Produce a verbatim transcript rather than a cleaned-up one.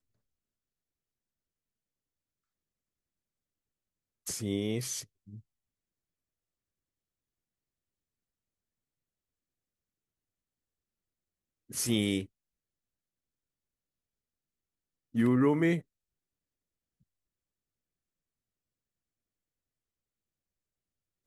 Sim, sim. Sim. E o Rumi?